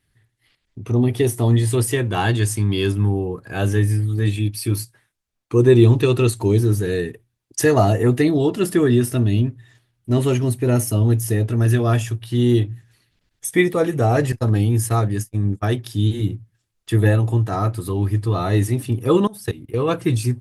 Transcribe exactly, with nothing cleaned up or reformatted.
Por uma questão de sociedade, assim mesmo, às vezes os egípcios poderiam ter outras coisas, é, sei lá, eu tenho outras teorias também, não só de conspiração, etcétera, mas eu acho que espiritualidade também, sabe? Assim, vai que tiveram contatos ou rituais, enfim, eu não sei. Eu acredito